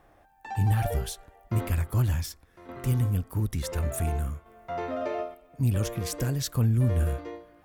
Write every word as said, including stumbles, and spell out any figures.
Ni nardos, ni caracolas tienen el cutis tan fino, ni los cristales con luna